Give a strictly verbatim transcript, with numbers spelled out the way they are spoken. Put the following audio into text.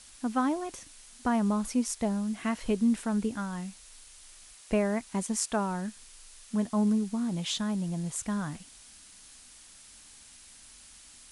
A violet by a mossy stone half hidden from the eye, fair as a star when only one is shining in the sky.